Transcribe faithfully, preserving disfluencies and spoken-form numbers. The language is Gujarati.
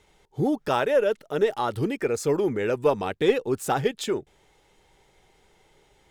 હું કાર્યરત અને આધુનિક રસોડું મેળવવા માટે ઉત્સાહિત છું.